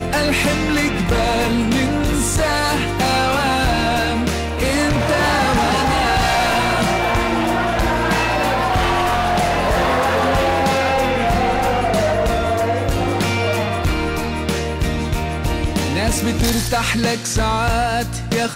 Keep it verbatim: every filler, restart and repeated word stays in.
الحمل جبال ننساه اوام انت وانا. ناس بترتاح لك ساعات يا